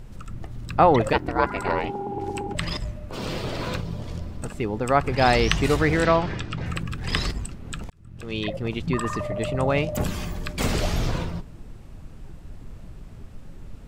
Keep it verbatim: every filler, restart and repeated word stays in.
Oh, we've got the rocket guy. Let's see, will the rocket guy shoot over here at all? Can we- can we just do this the traditional way?